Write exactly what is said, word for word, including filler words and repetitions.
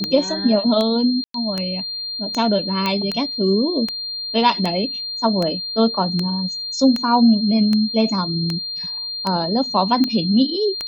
tiếp xúc nhiều hơn, xong rồi uh, trao đổi bài rồi các thứ với bạn đấy. Xong rồi tôi còn uh, xung phong nên lên làm uh, lớp phó văn thể Mỹ.